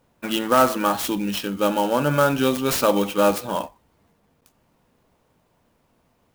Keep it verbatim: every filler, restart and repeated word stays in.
سنگین وزن محسوب میشه و مامان من جزو سبک وزن‌ها.